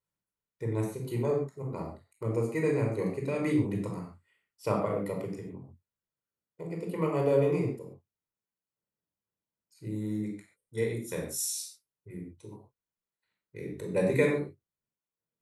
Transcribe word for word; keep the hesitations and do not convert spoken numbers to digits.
Timnas gimana lantas kita ngatur, kita bingung di tengah, siapa yang kaptennya? Kan kita cuma ngandalin itu, si Yaizets, itu. Itu berarti kan